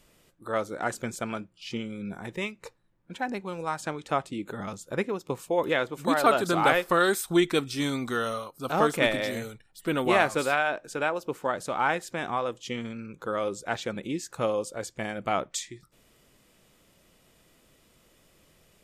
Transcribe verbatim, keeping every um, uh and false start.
girls, I spent some June, I think. I'm trying to think when the last time we talked to you girls. I think it was before. Yeah, it was before we I talked left, to them so the I... first week of June, girl. The first okay. week of June. It's been a while. Yeah, so that so that was before I. So I spent all of June, girls. Actually, on the East Coast, I spent about two.